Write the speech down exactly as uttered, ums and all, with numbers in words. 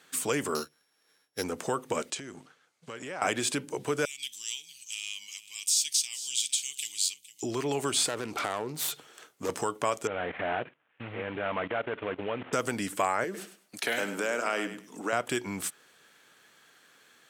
flavor in the pork butt too. But yeah, I just did put that on the grill. Um, about six hours it took. It was a little over seven pounds, the pork butt that I had. Mm-hmm. And um, I got that to like one seventy-five. Okay. And then I wrapped it in